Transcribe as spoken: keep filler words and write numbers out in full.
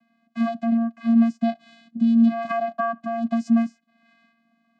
改めまして、リニューアルをいたします。